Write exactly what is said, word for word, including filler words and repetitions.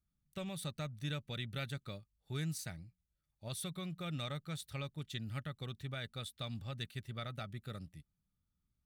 ସପ୍ତମ ଶତାବ୍ଦୀର ପରିବ୍ରାଜକ ହୁଏନ୍ସାଂ ଅଶୋକଙ୍କ ନରକ ସ୍ଥଳକୁ ଚିହ୍ନଟ କରୁଥିବା ଏକ ସ୍ତମ୍ଭ ଦେଖିଥିବାର ଦାବି କରନ୍ତି ।